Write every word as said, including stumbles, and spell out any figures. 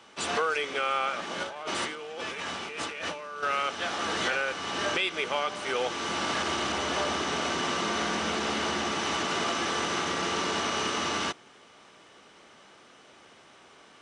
It's burning uh, hog fuel, or uh, uh, mainly hog fuel.